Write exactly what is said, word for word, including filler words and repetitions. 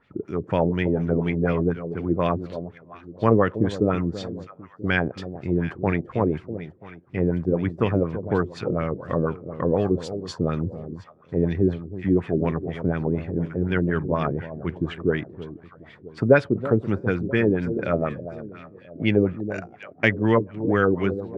who follow me and know me know that, that we lost one of our two sons, Matt, in twenty twenty. And uh, we still have, of course, uh, our, our oldest son and his beautiful, wonderful family, and, and they're nearby, which is great. So that's what Christmas has been. And, uh, you know, I grew up where it was